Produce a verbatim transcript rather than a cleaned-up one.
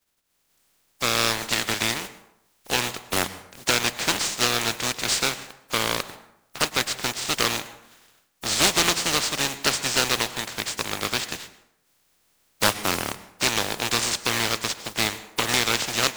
äh, die überlegen. Und äh, deine Künste, deine Do-it-yourself äh, Handwerkskünste dann so benutzen, dass du den, das Design dann auch hinkriegst am Ende, richtig? Ja, genau. Und das ist bei mir halt das Problem. Bei mir reichen die Hand